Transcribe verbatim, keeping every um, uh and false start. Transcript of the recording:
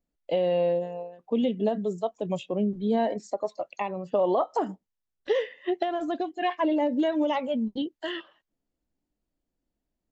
آه كل البلاد بالظبط المشهورين بيها. انت ثقافتك اعلى ما شاء الله. انا ثقافتي رايحه للافلام والحاجات دي.